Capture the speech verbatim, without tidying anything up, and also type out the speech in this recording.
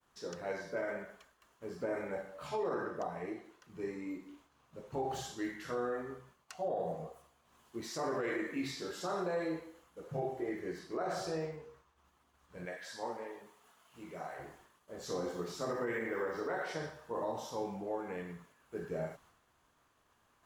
has been has been colored by the the Pope's return home. We celebrated Easter Sunday. The Pope gave his blessing. The next morning, he died. And so as we're celebrating the resurrection, we're also mourning the death